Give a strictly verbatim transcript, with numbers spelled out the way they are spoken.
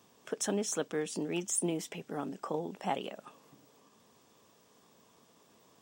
puts on his slippers, and reads the newspaper on the cold patio.